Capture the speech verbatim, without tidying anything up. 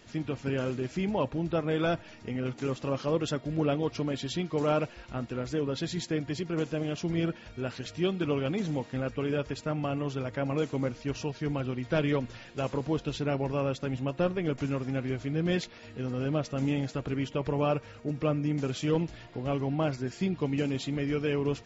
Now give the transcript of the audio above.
Cinto Federal de Fimo apunta nela en el que los trabajadores acumulan ocho meses sin cobrar ante las deudas existentes y prevé también asumir la gestión del organismo, que en la actualidad está en manos de la Cámara de Comercio, socio mayoritario. La propuesta será abordada esta misma tarde en el pleno ordinario de fin de mes, en donde además también está previsto aprobar un plan de inversión con algo más de cinco millones y medio de euros